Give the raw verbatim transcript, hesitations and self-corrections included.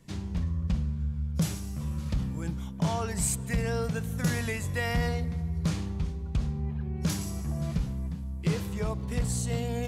When all is still, the thrill is dead. If you're pissing